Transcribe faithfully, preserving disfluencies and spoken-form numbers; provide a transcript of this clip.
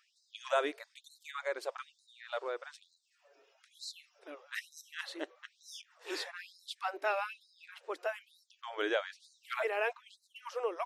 Y David, que tú iba a caer esa pregunta en la rueda de prensa. Sí, claro, así. Y se me espantaba la respuesta de mí. Hombre, ya ves. Mirarán como si fuéramos unos locos.